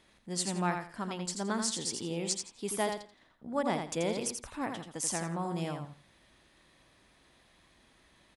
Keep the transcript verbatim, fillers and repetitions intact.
This remark coming to the master's ears, he said, "What I did is part of the ceremonial."